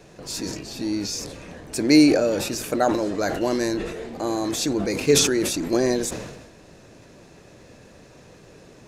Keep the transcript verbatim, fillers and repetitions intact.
She's, she's to me, uh, she's a phenomenal black woman. Um, she will make history if she wins.